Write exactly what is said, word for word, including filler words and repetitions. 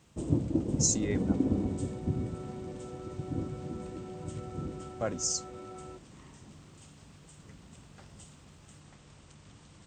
Siena, París.